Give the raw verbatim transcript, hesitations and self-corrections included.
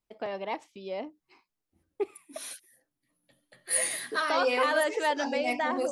Coreografia. Se Ai, eu, ela estiver no meio da rua,